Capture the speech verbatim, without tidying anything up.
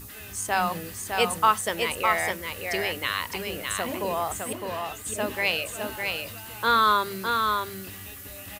So, mm-hmm. so it's awesome it's that you're, awesome that you're doing that. Doing that. So cool. So cool. So great. So great. Um. Um.